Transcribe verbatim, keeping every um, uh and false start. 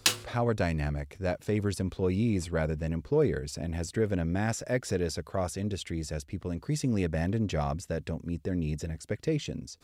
power dynamic that favors employees rather than employers and has driven a mass exodus across industries as people increasingly abandon jobs that don't meet their needs and expectations.